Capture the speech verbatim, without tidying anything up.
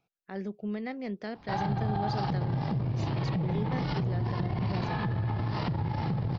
El document ambiental presenta dues alternatives: l'escollida i l'alternativa zero.